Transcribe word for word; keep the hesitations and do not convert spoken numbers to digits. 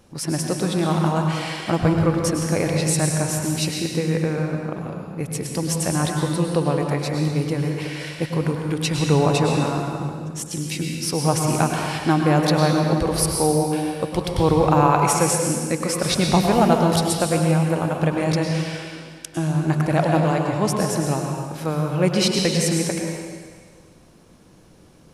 se nestotožnila, ale ona paní producentka i režisérka s ním všechny ty uh, věci v tom scénáři konzultovali, takže oni věděli, jako do, do čeho jdou a že ona s tím vším souhlasí a nám vyjádřila jenom obrovskou podporu a i se jako strašně bavila na tom představení. Já byla na premiéře, uh, na které ona byla jako host, já jsem byla v hledišti, takže jsem mi tak